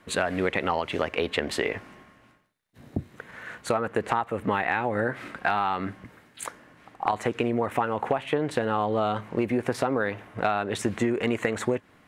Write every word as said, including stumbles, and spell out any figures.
uh, newer technology like H M C. So I'm at the top of my hour. Um, I'll take any more final questions, and I'll uh, leave you with a summary. Uh, is to do anything switch.